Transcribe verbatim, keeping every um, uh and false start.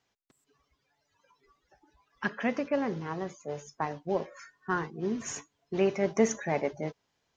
A critical analysis by Wolf Hines later discredited